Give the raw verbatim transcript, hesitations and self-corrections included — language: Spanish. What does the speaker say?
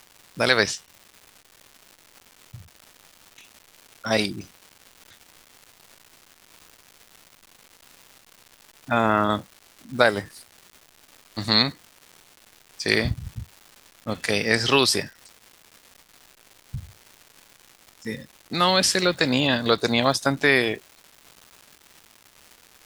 Dale, pues. Ahí. Ah, dale. Ujú, sí. Ok, es Rusia. Sí. No, ese lo tenía, lo tenía bastante.